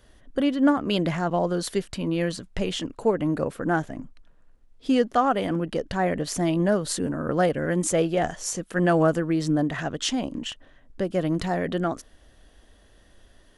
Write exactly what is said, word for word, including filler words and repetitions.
But he did not mean to have all those fifteen years of patient courting go for nothing. He had thought Anne would get tired of saying no sooner or later and say yes, if for no other reason than to have a change, but getting tired did not